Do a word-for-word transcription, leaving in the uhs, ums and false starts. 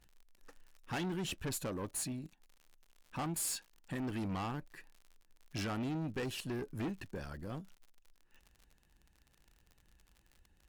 Heinrich Pestalozzi, Hans-Henry Mark, Janine Bächle-Wildberger,